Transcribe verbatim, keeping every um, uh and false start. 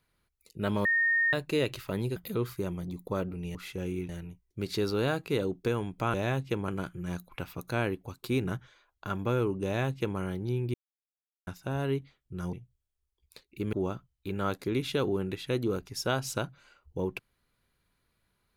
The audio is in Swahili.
na maonyesho yake yakifanyika elfu ya majukwaa dunia ushairi. Michezo yake ya upeo mpana yake mana na ya kutafakari kwa kina, ambayo lugha yake mara nyingi athari na imekuwa inawakilisha uendeshaji wa kisasa wa